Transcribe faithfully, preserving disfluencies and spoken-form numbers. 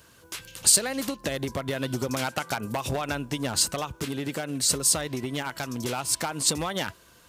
Selain itu, Teddy Pardiana juga mengatakan bahwa nantinya setelah penyelidikan selesai dirinya akan menjelaskan semuanya.